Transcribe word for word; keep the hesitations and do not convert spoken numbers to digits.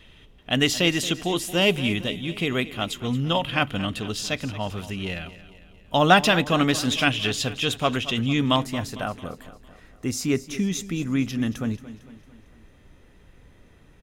And they say this supports their view that U K rate cuts will not happen until the second half of the year. Our LATAM economists and strategists have just published a new multi-asset outlook. They see a two-speed region in twenty twenty.